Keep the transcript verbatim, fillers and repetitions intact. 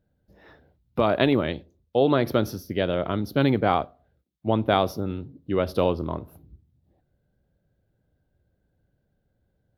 But anyway, all my expenses together, I'm spending about one thousand US dollars a month.